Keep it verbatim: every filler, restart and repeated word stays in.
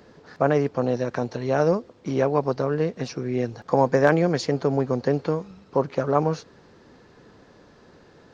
Van a disponer de alcantarillado y agua potable en su vivienda. Como pedáneo me siento muy contento porque hablamos